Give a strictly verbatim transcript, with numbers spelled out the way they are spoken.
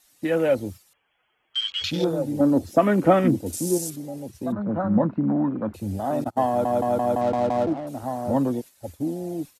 Sehr, sehr gut. Tiere, die man noch sammeln kann. Tiere, die man noch sehen kann. Monty Moose oder Einhard, Mondo Tattoo.